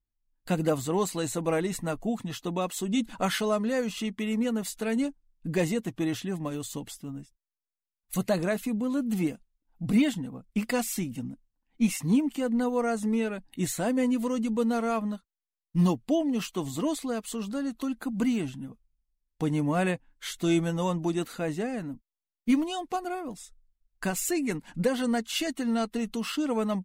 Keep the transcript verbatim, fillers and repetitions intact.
Когда взрослые собрались на кухне, чтобы обсудить ошеломляющие перемены в стране, газеты перешли в мою собственность. Фотографий было две — Брежнева и Косыгина. И снимки одного размера, и сами они вроде бы на равных. Но помню, что взрослые обсуждали только Брежнева. Понимали, что именно он будет хозяином. И мне он понравился. Косыгин даже на тщательно отретушированном